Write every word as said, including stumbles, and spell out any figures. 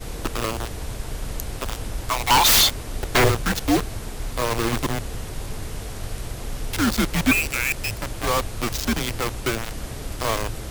Ang boss, uh, Facebook, uh, there was a curious if you didn't know that the city have been, uh,